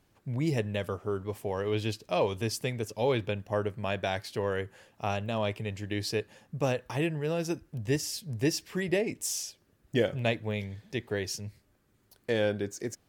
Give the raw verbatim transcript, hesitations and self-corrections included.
we had never heard before. It was just, oh, this thing that's always been part of my backstory. Uh, now I can introduce it. But I didn't realize that this this predates yeah. Nightwing Dick Grayson. And it's it's